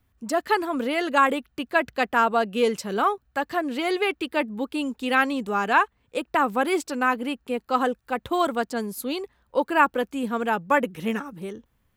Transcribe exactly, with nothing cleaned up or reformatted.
जखन हम रेलगाड़ीक टिकट कटाबय गेल छलहुँ तखन रेलवे टिकट बुकिंग किरानी द्वारा एकटा वरिष्ठ नागरिककेँ कहल कठोर वचन सुनि ओकरा प्रति हमरा बड़ घृणा भेल।